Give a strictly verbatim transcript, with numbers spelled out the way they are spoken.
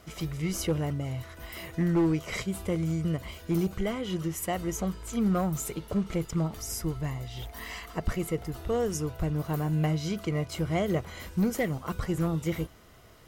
Magnifique vue sur la mer. L'eau est cristalline et les plages de sable sont immenses et complètement sauvages. Après cette pause au panorama magique et naturel, nous allons à présent directement